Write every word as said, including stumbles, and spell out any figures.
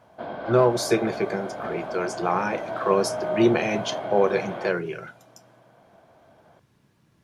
No significant craters lie across the rim edge or the interior.